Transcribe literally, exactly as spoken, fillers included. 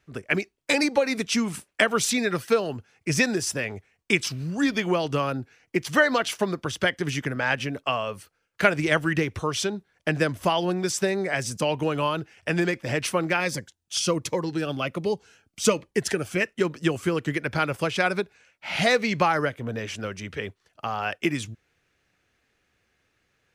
I mean, anybody that you've ever seen in a film is in this thing. It's really well done. It's very much from the perspective, as you can imagine, of kind of the everyday person and them following this thing as it's all going on. And they make the hedge fund guys like so totally unlikable. So it's going to fit. You'll you'll feel like you're getting a pound of flesh out of it. Heavy buy recommendation, though, G P. Uh, it is